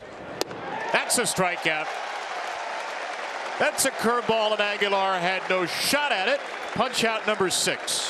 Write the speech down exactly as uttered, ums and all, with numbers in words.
That's a strikeout. That's a curveball, and Aguilar had no shot at it. Punch out number six.